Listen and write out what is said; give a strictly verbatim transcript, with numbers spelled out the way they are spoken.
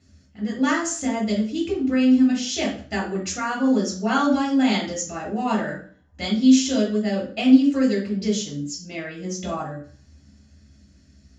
and at last said that if he could bring him a ship that would travel as well by land as by water, then he should, without any further conditions, marry his daughter.